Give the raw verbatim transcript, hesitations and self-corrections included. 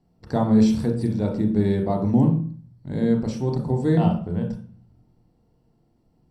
כמה יש חצי לדעתי בהגמון בשבועות הקרובים. אה, באמת?